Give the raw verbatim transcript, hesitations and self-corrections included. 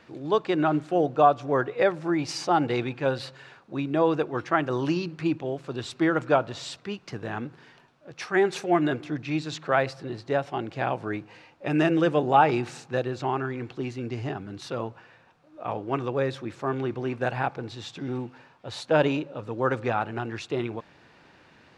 look and unfold God's Word every Sunday because we know that we're trying to lead people for the Spirit of God to speak to them, transform them through Jesus Christ and His death on Calvary, and then live a life that is honoring and pleasing to Him. And so uh, one of the ways we firmly believe that happens is through a study of the Word of God and understanding what